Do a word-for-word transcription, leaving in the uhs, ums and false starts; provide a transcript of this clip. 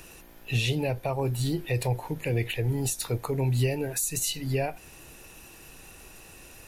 Gina Parodi est en couple avec la ministre colombienne Cecilia